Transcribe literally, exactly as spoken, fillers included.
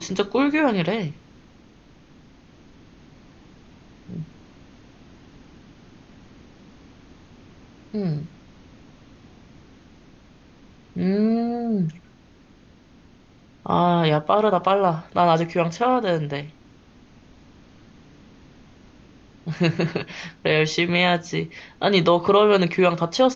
진짜 꿀교양이래. 응. 음. 아, 야, 빠르다, 빨라. 난 아직 교양 채워야 되는데. 그래, 열심히 해야지. 아니, 너 그러면은 교양 다 채웠어?